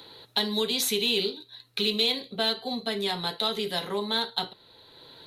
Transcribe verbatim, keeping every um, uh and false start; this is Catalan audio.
En morir Ciril, Climent va acompanyar Metodi de Roma a